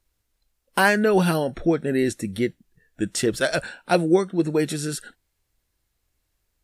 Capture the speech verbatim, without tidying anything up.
I know how important it is to get the tips. I, I've worked with waitresses